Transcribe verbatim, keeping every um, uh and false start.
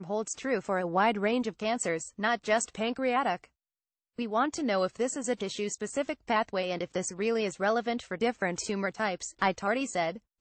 holds true for a wide range of cancers, not just pancreatic. We want to know if this is a tissue-specific pathway and if this really is relevant for different tumor types, Aitardi said.